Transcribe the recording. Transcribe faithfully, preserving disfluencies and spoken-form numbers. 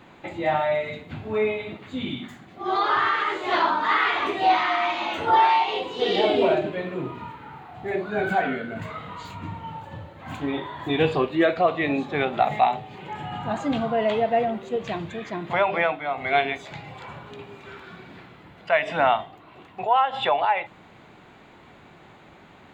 食的果子。我上爱吃的果子。你要过来这边录，因为真的太远了。你你的手机要靠近这个喇叭。老师，你会不会来？要不要用就讲就讲？不用不用不用，没关系。再一次啊，我上爱。